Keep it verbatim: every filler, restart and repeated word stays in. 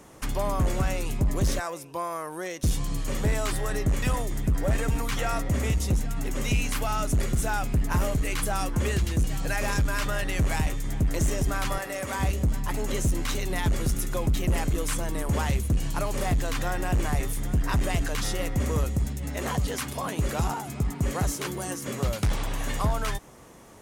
Born Wayne, wish I was born rich. Mills, what it do? Where them New York bitches? If these walls can talk, I hope they talk business. And I got my money right. And since my money right, I can get some kidnappers to go kidnap your son and wife. I don't pack a gun or knife, I pack a checkbook. And I just point, God, Russell Westbrook on the